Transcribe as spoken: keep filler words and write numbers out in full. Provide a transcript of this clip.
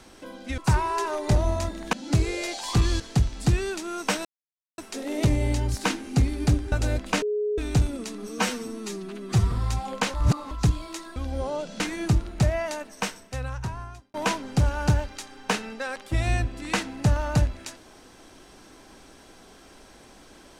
You, I want me to do the things to you other can do. I want you bad, and I won't lie, and I can't deny.